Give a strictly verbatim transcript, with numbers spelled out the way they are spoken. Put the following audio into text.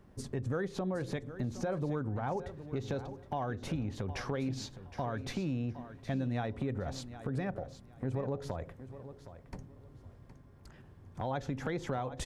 It's, it's very similar to, instead of the word route, it's just R T, so trace R T, and then the I P address. For example, here's what it looks like. I'll actually trace route